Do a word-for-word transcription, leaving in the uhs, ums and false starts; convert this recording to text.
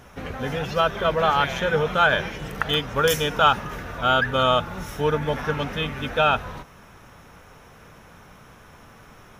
लेकिन इस बात का बड़ा आश्चर्य होता है कि एक बड़े नेता पूर्व मुख्यमंत्री जी का